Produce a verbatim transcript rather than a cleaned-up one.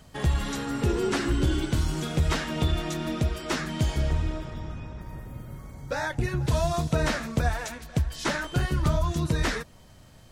Back and forth and back, champagne roses.